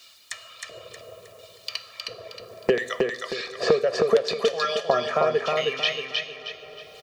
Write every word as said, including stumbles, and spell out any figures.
There you go. There you go. So that's, so that's a tutorial on how to change